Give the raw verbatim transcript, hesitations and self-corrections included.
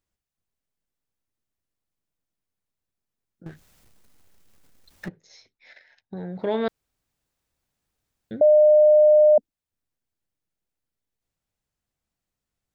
응, 그치. 어, 그러면,